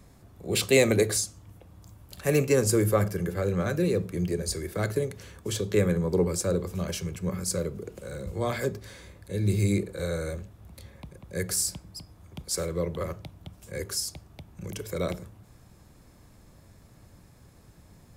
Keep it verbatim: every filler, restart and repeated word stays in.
وش قيم الإكس؟ هل يمدينا نسوي فاكتورنج في هذه المعادلة؟ يب يمدينا نسوي فاكتورنج. وش القيم اللي مضروبها سالب اثنا عشر ومجموعها سالب آه واحد اللي هي آه إكس سالب أربعة إكس موجب ثلاثة.